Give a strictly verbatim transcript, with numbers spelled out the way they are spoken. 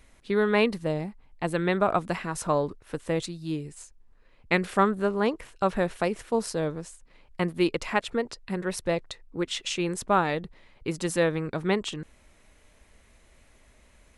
He remained there as a member of the household for thirty years, and from the length of her faithful service and the attachment and respect which she inspired is deserving of mention.